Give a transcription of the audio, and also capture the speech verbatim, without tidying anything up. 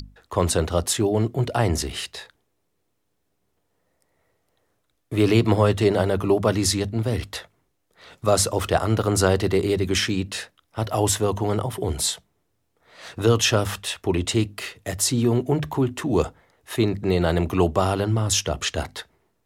Konzentration und Einsicht. Wir leben heute in einer globalisierten Welt. Was auf der anderen Seite der Erde geschieht, hat Auswirkungen auf uns. Wirtschaft, Politik, Erziehung und Kultur finden in einem globalen Maßstab statt.